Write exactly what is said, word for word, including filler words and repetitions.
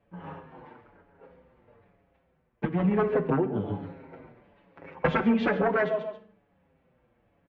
Det bliver alligevel forbundet. Og så viser Judas